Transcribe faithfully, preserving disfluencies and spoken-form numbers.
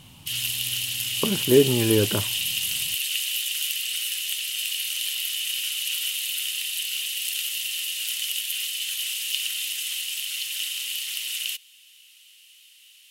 Последнее лето.